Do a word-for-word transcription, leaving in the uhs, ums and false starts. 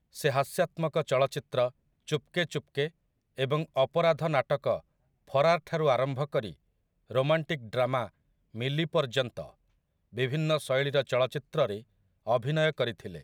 ସେ ହାସ୍ୟାତ୍ମକ ଚଳଚ୍ଚିତ୍ର 'ଚୁପ୍‌କେ ଚୁପ୍‌କେ' ଏବଂ ଅପରାଧ ନାଟକ 'ଫରାର୍' ଠାରୁ ଆରମ୍ଭ କରି ରୋମାଣ୍ଟିକ୍ ଡ୍ରାମା 'ମିଲି' ପର୍ଯ୍ୟନ୍ତ ବିଭିନ୍ନ ଶୈଳୀର ଚଳଚ୍ଚିତ୍ରରେ ଅଭିନୟ କରିଥିଲେ ।